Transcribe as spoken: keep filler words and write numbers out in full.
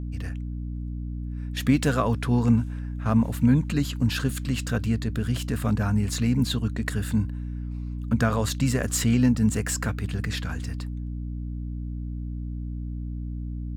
Spätere Autoren haben auf mündlich und schriftlich tradierte Berichte von Daniels Leben zurückgegriffen und daraus diese erzählenden sechs Kapitel gestaltet.